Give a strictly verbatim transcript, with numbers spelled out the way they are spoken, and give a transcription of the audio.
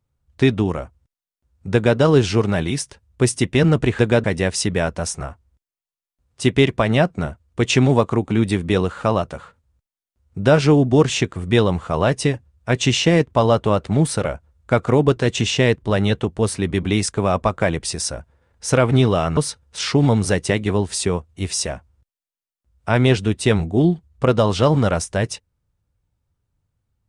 Ты дура. Догадалась журналист, постепенно приходя в себя ото сна. Теперь понятно, почему вокруг люди в белых халатах. Даже уборщик в белом халате очищает палату от мусора, как робот очищает планету после библейского апокалипсиса, сравнила она, с шумом затягивал все и вся. А между тем гул продолжал нарастать.